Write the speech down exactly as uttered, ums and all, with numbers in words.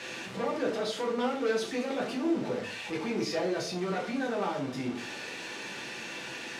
proprio a trasformarlo e a spiegarlo a chiunque. E quindi se hai la signora Pina davanti